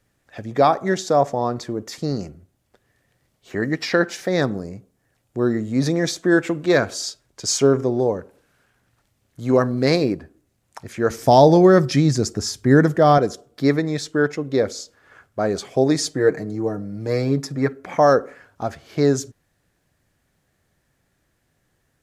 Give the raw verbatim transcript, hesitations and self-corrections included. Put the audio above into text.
Have you got yourself onto a team, here your church family, where you're using your spiritual gifts to serve the Lord? You are made. If you're a follower of Jesus, the Spirit of God has given you spiritual gifts by His Holy Spirit, and you are made to be a part of His